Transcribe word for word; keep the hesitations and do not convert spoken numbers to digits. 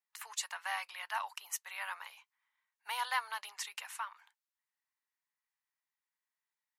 att fortsätta vägleda och inspirera mig. Men jag lämnar din trygga famn.